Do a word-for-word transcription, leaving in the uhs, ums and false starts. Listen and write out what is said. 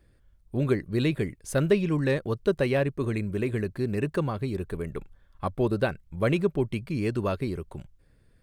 உங்கள் விலைகள் சந்தையிலுள்ள ஒத்த தயாரிப்புகளின் விலைகளுக்கு நெருக்கமாக இருக்க வேண்டும், அப்போதுதான் வணிகப் போட்டிக்கு ஏதுவாக இருக்கும்.